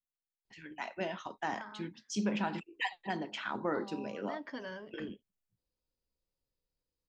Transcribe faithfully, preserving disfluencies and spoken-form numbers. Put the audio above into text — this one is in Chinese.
就是奶味好淡，啊、就是基本上就是淡淡的茶味儿就没了。那可能，嗯